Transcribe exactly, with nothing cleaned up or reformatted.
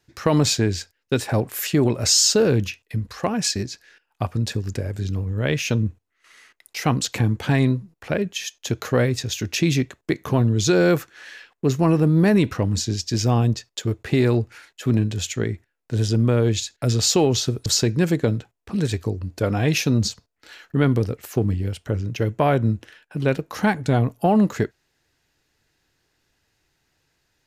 promises that helped fuel a surge in prices up until the day of his inauguration. Trump's campaign pledge to create a strategic Bitcoin reserve was one of the many promises designed to appeal to an industry that has emerged as a source of significant political donations. Remember that former U S President Joe Biden had led a crackdown on crypto